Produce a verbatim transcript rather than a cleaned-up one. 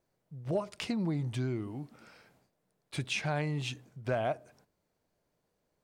What can we do to change that